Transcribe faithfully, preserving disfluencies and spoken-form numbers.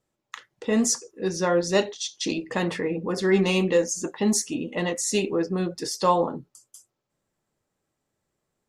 Pinsk Zarzhevsky County was renamed as Zapynsky and its seat was moved to Stolin.